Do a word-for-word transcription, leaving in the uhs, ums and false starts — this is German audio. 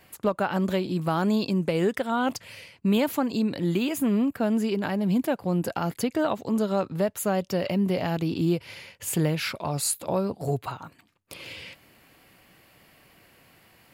Blogger Andrej Ivany in Belgrad. Mehr von ihm lesen können Sie in einem Hintergrundartikel auf unserer Webseite m d r punkt d e slash Osteuropa.